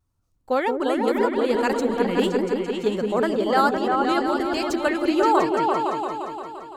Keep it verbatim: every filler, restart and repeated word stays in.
குழம்புல எவ்வளவு புளிய கரைச்சு ஊத்துனடி? எங்க குடல் எல்லாத்தையும் புளிய போட்டு தேய்ச்சு கழுவுறியோ?